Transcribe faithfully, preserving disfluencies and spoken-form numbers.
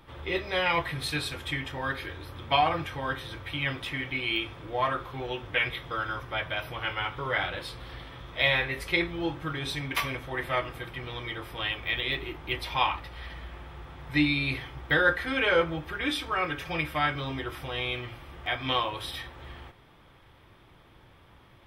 It now consists of two torches. The bottom torch is a P M two D water-cooled bench burner by Bethlehem Apparatus, and it's capable of producing between a forty-five and fifty millimeter flame, and it, it it's hot. The Barracuda will produce around a twenty-five millimeter flame at most.